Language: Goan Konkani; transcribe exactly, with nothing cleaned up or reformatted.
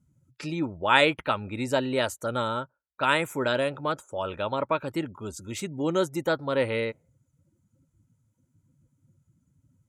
इतली वायट कामगिरी जाल्ली आसतना कांय फुडाऱ्यांक मात फॉल्गां मारपाखातीर घसघशीत बोनस दितात मरे हे.